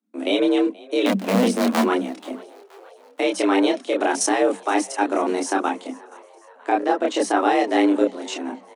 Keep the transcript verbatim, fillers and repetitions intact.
временем или жизни по монетке. Эти монетки бросаю в пасть огромной собаке. Когда почасовая дань выплачена,